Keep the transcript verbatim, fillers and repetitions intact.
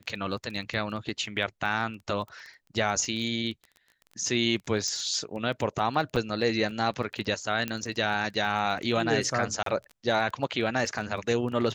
que no lo tenían que a uno que chimbear tanto. Ya si, si pues uno se portaba mal, pues no le decían nada porque ya estaba en once, ya, ya iban a Sí, exacto. descansar, ya como que iban a descansar de uno los